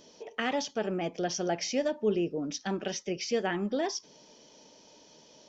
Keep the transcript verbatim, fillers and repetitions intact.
Ara es permet la selecció de polígons amb restricció d'angles